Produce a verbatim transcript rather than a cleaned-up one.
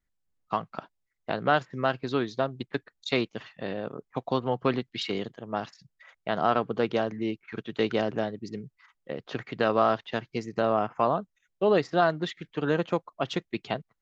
kanka. Yani Mersin merkezi o yüzden bir tık şeydir. E, çok kozmopolit bir şehirdir Mersin. Yani Arabı da geldi, Kürdü de geldi. Hani bizim e, Türkü de var, Çerkezi de var falan. Dolayısıyla hani dış kültürlere çok açık bir kent.